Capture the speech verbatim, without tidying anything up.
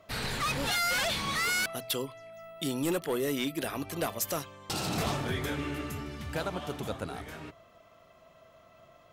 അച്ചോ, ഇങ്ങനെ പോയ ഈ ഗ്രാമത്തിന്റെ അവസ്ഥ. കടമറ്റത്തു കത്തനാർ.